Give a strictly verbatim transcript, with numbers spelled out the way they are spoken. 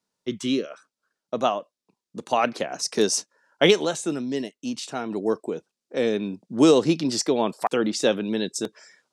idea about the podcast, because I get less than a minute each time to work with. And Will, he can just go on thirty-seven minutes